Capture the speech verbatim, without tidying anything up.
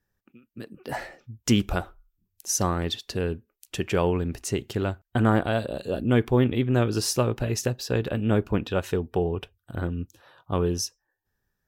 deeper side to to Joel in particular. And I, I at no point, even though it was a slower paced episode, at no point did I feel bored. Um, I was